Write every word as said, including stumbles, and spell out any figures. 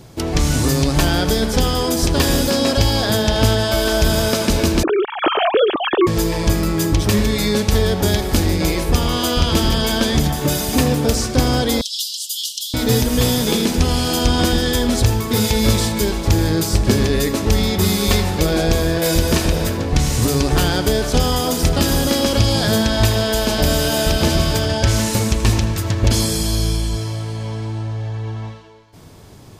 We'll have its own standard ad. Do you typically find if a study did many times each statistic we declare will have its own standard ad.